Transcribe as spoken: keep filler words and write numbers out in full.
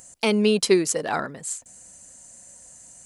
And me too, said Aramis.